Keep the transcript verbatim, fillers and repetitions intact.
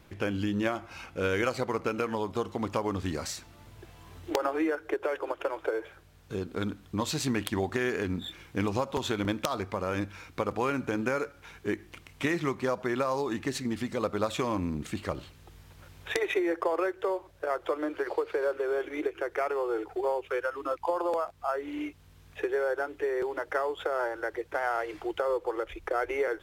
Está en línea. Eh, gracias por atendernos, doctor. ¿Cómo está? Buenos días. Buenos días. ¿Qué tal? ¿Cómo están ustedes? Eh, eh, no sé si me equivoqué en, en los datos elementales para, eh, para poder entender eh, qué es lo que ha apelado y qué significa la apelación fiscal. Sí, sí, es correcto. Actualmente el juez federal de Belleville está a cargo del Juzgado Federal uno de Córdoba. Ahí se lleva adelante una causa en la que está imputado por la Fiscalía el